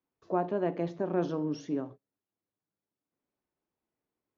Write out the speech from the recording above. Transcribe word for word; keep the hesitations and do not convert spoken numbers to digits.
quatre d'aquesta resolució.